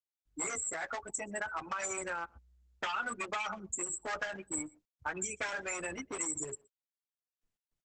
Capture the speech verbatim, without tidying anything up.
ఏ శాఖకు చెందిన అమ్మాయి అయినా తాను వివాహం చేసుకోవటానికి అంగీకారమేనని తెలియజేస్తుంది.